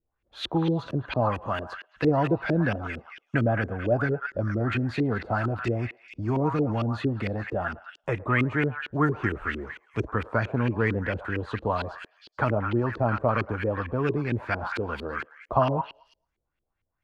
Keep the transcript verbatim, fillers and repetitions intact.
Schools and power plants, they all depend on you. No matter the weather, emergency, or time of day, you're the ones who'll get it done. At Grainger, we're here for you with professional-grade industrial supplies. Count on real-time product availability and fast delivery. Call